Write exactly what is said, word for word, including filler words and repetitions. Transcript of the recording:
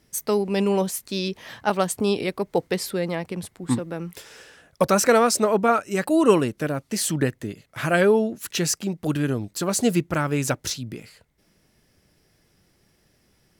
s tou minulostí a vlastně jako popisuje nějakým způsobem. Hmm. Otázka na vás na oba, jakou roli teda ty Sudety hrajou v českém podvědomí? Co vlastně vyprávějí za příběh?